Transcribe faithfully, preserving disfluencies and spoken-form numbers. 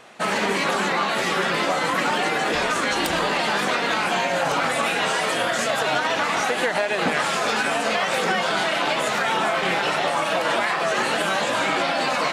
Stick your head in there.